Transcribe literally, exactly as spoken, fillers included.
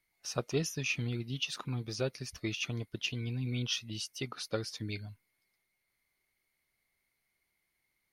Соответствующему юридическому обязательству еще не подчинены меньше десяти государств мира.